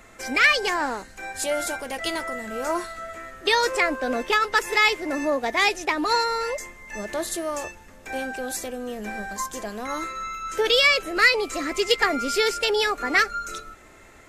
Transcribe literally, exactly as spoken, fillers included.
しないよ。就職できなくなるよ。りょうちゃんとのキャンパスライフの方が大事だもん。私は勉強してるみゆの方が好きだな。とりあえず毎日はちじかん自習してみようかな。